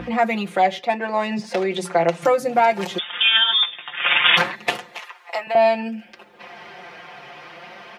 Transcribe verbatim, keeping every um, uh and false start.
didn't have any fresh tenderloins, so we just got a frozen bag, which is... And then